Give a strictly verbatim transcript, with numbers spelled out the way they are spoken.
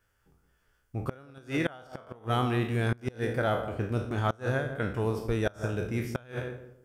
مکرم نظیر، آج کا programme radio Ahmadiyya لے کر آپ کی خدمت میں حاضر ہے۔ کنٹرولز پہ یاسر لطیف صاحب،